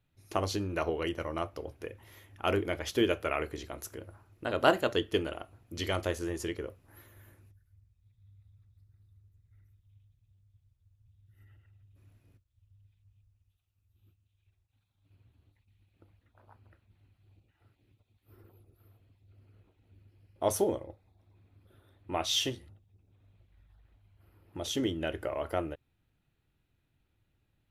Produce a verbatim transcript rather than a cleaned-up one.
楽しんだ方がいいだろうなと思って、歩なんか一人だったら歩く時間作るな。なんか誰かと言ってんなら時間大切にするけど。あ、そうなの？まあ趣、まあ趣味になるかわかんない。